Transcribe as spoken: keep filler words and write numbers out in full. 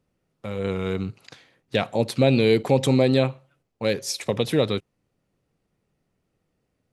Euh, Il y a Ant-Man euh, Quantumania. Ouais, si tu parles pas dessus là, toi.